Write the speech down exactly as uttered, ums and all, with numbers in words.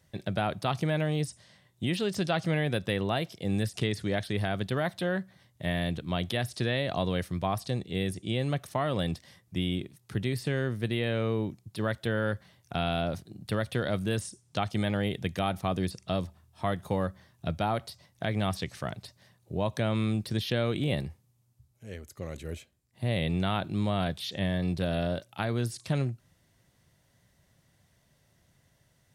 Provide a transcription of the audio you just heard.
about documentaries. Usually it's a documentary that they like. In this case, we actually have a director. And my guest today, all the way from Boston, is Ian McFarland, the producer, video director, uh, director of this documentary, The Godfathers of Hardcore, about Agnostic Front. Welcome to the show, Ian. Hey, what's going on, George? Hey, not much. And uh, I was kind of